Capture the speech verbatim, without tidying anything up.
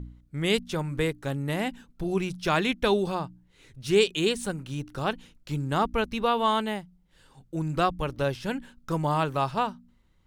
में चंभे कन्नै पूरी चाल्ली टऊ हा जे एह् संगीतकार किन्ना प्रतिभावान ऐ। उं'दा प्रदर्शन कमाल दा हा।